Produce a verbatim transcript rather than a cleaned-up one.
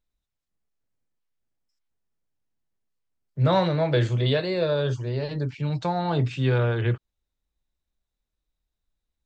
Non, non, non, ben, je voulais y aller, euh, je voulais y aller depuis longtemps. Et puis, euh, j'ai